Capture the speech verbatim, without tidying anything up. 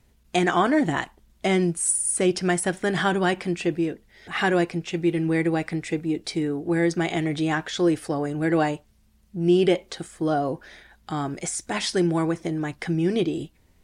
and honor that and say to myself, then how do I contribute? How do I contribute and where do I contribute to? Where is my energy actually flowing? Where do I need it to flow? Um, especially more within my community.